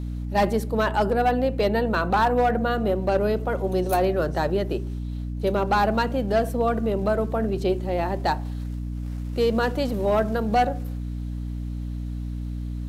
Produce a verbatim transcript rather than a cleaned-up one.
રાજેશકુમાર અગ્રવાલની પેનલમાં બાર વોર્ડમાં મેમ્બરોએ પણ ઉમેદવારી નોંધાવી હતી, જેમાં બારમાંથી દસ વોર્ડ મેમ્બરો પણ વિજયી થયા હતા. તેમાંથી જ વોર્ડ નંબર